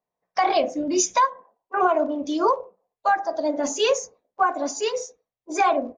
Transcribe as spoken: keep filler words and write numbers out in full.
Carrer Florista, número vint-i-u, porta trenta-sis, quatre-sis, zero.